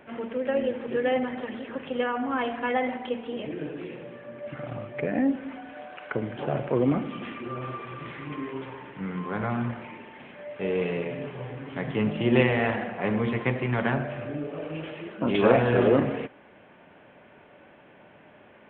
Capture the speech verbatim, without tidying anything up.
El futuro y el futuro de nuestros hijos que le vamos a dejar a los que siguen. Ok. ¿Conversar un poco más? Bueno, eh, aquí en Chile hay mucha gente ignorante. No sé, igual,